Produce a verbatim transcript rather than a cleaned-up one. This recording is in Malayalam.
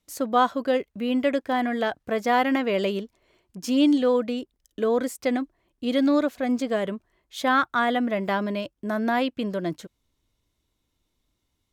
സുബാഹുകൾ വീണ്ടെടുക്കാനുള്ള പ്രചാരണവേളയിൽ ജീൻ ലോ ഡി ലോറിസ്റ്റണും ഇരുന്നൂറ് ഫ്രഞ്ചുകാരും ഷാ ആലം രണ്ടാമനെ നന്നായി പിന്തുണച്ചു.